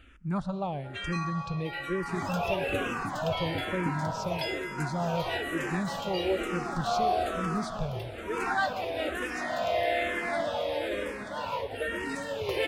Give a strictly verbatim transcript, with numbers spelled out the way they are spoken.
Not a lie, tending to make virtue compulsory, not all fame myself desire, but thenceforward would proceed from his power.